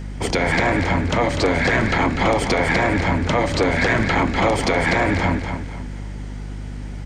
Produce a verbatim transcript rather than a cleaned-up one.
After hand pump, after hand pump, after hand pump, after hand pump, after hand pump.